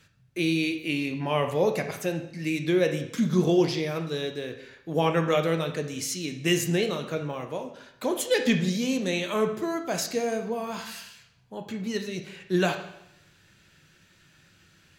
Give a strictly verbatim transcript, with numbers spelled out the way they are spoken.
et, et Marvel, qui appartiennent les deux à des plus gros géants de, de Warner Brothers dans le cas de D C et Disney dans le cas de Marvel, continuent à publier, mais un peu parce que, wow, on publie... Là,